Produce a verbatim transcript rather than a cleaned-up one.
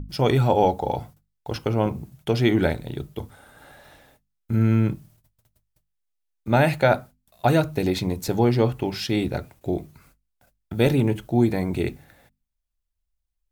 se on ihan ok, koska se on tosi yleinen juttu. Mm, mä ehkä ajattelisin, että se voisi johtua siitä, kun veri nyt kuitenkin